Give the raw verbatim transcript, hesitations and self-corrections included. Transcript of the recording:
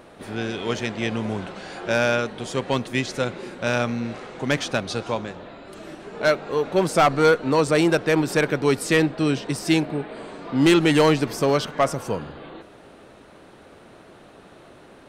hoje em dia no mundo. Uh, do seu ponto de vista, um, como é que estamos atualmente? Uh, como sabe, nós ainda temos cerca de oitocentos e cinco mil milhões de pessoas que passam fome.